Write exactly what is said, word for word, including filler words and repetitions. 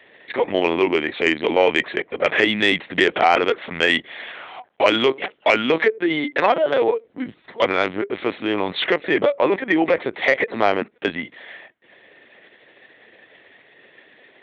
He's got more than a little bit of the X, he's got a lot of the X, but he needs to be a part of it for me. I look, I look at the, and I don't know what, I don't know if it's living on script here, but I look at the All Blacks attack at the moment, Izzy.